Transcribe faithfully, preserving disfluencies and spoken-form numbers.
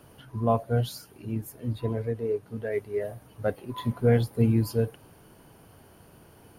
Blockers is generally a good idea, but it requires the user